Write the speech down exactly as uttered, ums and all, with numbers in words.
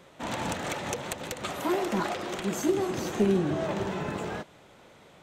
サラダ石垣クリニック